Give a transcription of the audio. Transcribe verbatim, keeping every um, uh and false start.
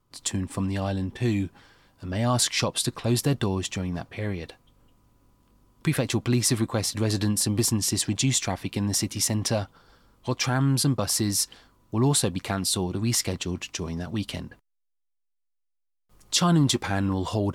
to and from the island too, and may ask shops to close their doors during that period. Prefectural police have requested residents and businesses reduce traffic in the city centre, while trams and buses will also be cancelled or rescheduled during that weekend. China and Japan will hold